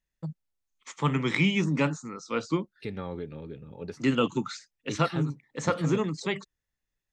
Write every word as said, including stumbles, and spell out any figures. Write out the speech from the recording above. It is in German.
von einem riesen Ganzen ist, weißt du? Genau, genau, genau. Und das Den du da guckst. Es ich hat 'n kann es ich hat 'n kann Sinn und 'n Zweck.